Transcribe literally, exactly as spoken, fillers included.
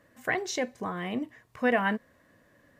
friendship line put on